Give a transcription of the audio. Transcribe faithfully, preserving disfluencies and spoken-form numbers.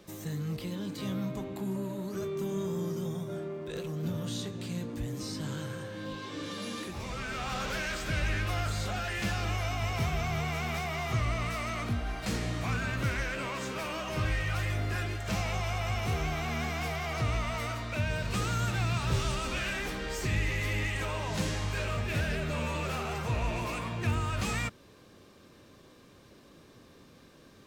Dicen que el tiempo cura todo, pero no sé qué pensar. Hola desde el más allá, al menos lo voy a intentar. Perdóname si yo te lo pierdo la voz.